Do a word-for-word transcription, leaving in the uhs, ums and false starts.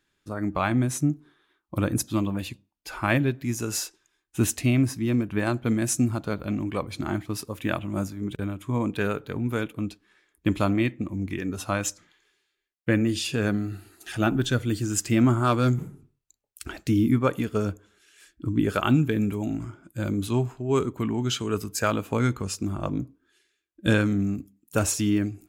sagen, beimessen oder insbesondere welche Teile dieses Systems wir mit Wert bemessen, hat halt einen unglaublichen Einfluss auf die Art und Weise, wie wir mit der Natur und der, der Umwelt und dem Planeten umgehen. Das heißt, wenn ich ähm, landwirtschaftliche Systeme habe, die über ihre, über ihre Anwendung ähm, so hohe ökologische oder soziale Folgekosten haben, ähm, dass sie